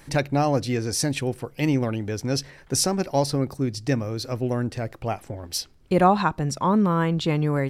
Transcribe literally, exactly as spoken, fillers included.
Technology is essential for any learning business. The summit also includes demos of LearnTech platforms. It all happens online January